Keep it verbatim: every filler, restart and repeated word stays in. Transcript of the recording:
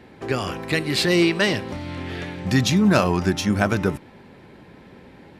God. Can you say amen? Did you know that you have a div-